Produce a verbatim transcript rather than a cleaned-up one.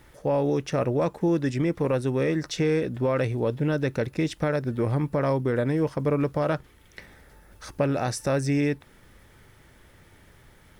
خواو چارواکو د جمعې په ورځ ویل چې دواړه هیوادونه د کړکېچ په اړه د دوهم پړاو بیړنیو خبرو لپاره خپل استازي